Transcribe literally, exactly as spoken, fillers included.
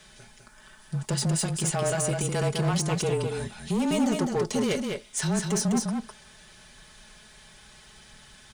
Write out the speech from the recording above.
私もさっき触らせていただきましたけれども、平面だとこう手で触ってその